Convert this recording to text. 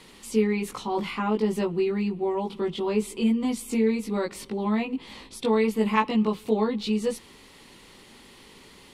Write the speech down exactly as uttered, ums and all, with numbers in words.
series called How Does a Weary World Rejoice? In this series, we're exploring stories that happened before Jesus